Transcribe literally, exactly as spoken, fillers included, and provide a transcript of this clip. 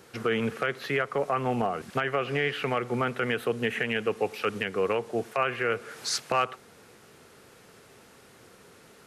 liczbę infekcji jako anomalii. Najważniejszym argumentem jest odniesienie do poprzedniego roku w fazie spadku